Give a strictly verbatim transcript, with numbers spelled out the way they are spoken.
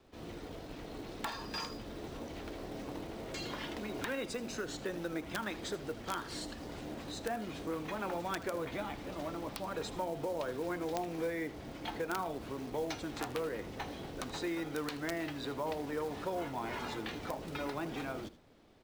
My great interest in the mechanics of the past stems from when I was like our Jack, you know, when I was quite a small boy, going along the canal from Bolton to Bury and seeing the remains of all the old coal mines and cotton mill engine houses.